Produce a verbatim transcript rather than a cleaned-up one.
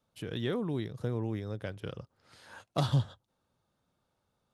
觉也有露营，很有露营的感觉了啊。